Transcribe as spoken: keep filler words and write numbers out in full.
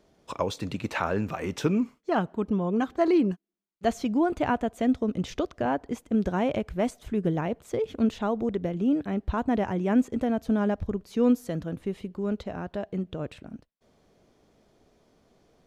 aus den digitalen Weiten. Ja, guten Morgen nach Berlin. Das Figurentheaterzentrum in Stuttgart ist im Dreieck Westflügel Leipzig und Schaubude Berlin ein Partner der Allianz Internationaler Produktionszentren für Figurentheater in Deutschland.